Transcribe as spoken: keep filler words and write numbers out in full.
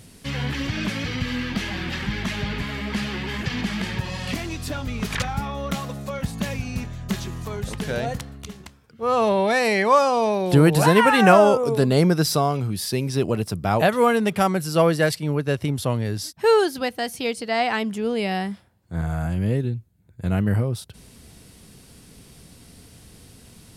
Can you tell me about all the first aid that you first okay. did? Whoa, hey, whoa. Do it. Does wow. anybody know the name of the song, who sings it, what it's about? Everyone in the comments is always asking what that theme song is. Who's with us here today? I'm Julia. I'm Aiden, and I'm your host.